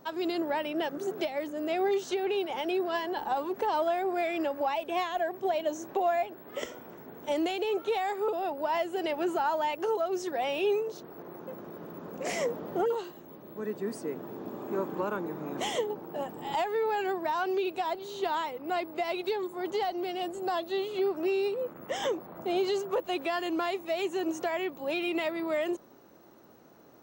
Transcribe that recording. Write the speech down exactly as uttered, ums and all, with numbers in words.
Having and running upstairs, and they were shooting anyone of color wearing a white hat or played a sport, and they didn't care who it was, and it was all at close range. What did you see? You have blood on your hands. Uh, everyone around me got shot, and I begged him for ten minutes not to shoot me. And he just put the gun in my face and started bleeding everywhere. And